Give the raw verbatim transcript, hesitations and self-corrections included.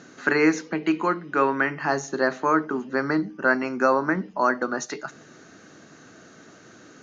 Phrase petticoat government has referred to women running government or domestic affairs.